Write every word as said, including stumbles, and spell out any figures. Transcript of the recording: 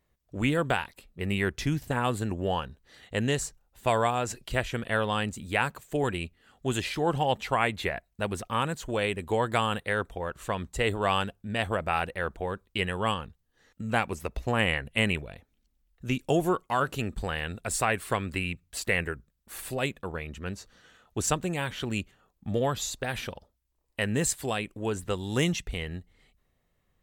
We are back in the year two thousand one, and this Faraz Keshem Airlines Yak forty was a short-haul tri-jet that was on its way to Gorgan Airport from Tehran Mehrabad Airport in Iran. That was the plan, anyway. The overarching plan, aside from the standard flight arrangements, was something actually more special. And this flight was the linchpin